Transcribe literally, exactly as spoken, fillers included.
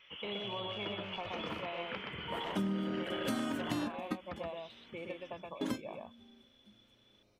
In working in Pakistan, Madhya Pradesh, state of Central India.